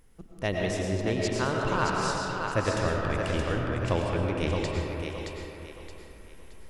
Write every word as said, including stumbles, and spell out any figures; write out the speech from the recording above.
Then Missus Mate can't pass, said the turnpike keeper, closing the gate.